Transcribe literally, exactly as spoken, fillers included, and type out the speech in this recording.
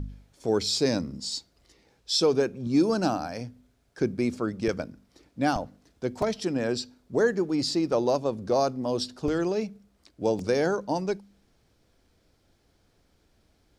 for sins, so that you and I could be forgiven. Now, the question is, where do we see the love of God most clearly? Well, there on the